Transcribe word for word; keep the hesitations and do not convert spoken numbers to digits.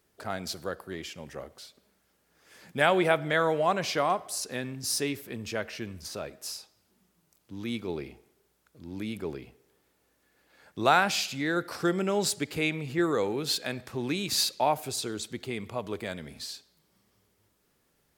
kinds of recreational drugs. Now we have marijuana shops and safe injection sites. Legally. Legally. Last year, criminals became heroes and police officers became public enemies.